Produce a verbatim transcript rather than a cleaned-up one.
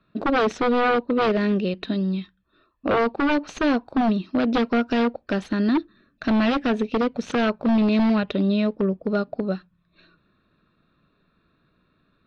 Enkuba esuubirwa okubeera ng'etonnya. Olw'okuva ku ssaawa kkumi wajja kwakayo ku kasana kamale kazikire ku ssaawa kkumi n'emu watonnyeyo ku lukubakuba.